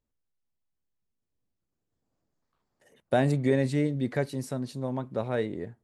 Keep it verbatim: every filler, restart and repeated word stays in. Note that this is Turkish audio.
Bence güveneceğin birkaç insan içinde olmak daha iyi.